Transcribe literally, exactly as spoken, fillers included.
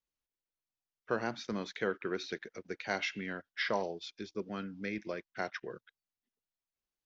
Perhaps the most characteristic of the Kashmir shawls is the one made like patchwork.